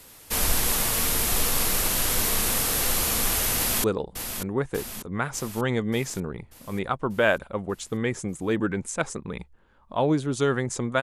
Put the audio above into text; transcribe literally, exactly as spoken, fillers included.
little, and with it, the massive ring of masonry, on the upper bed of which the masons labored incessantly, always reserving some